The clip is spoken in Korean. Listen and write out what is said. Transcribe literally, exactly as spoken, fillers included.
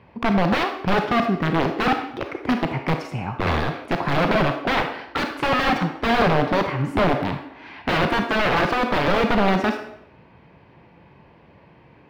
그러면은 베이킹 소다로 또 깨끗하게 닦아주세요. 자, 과일을 넣고 껍질만 적당히 여기에 담습니다. 어쨌든 어쩔 때 예를 들어서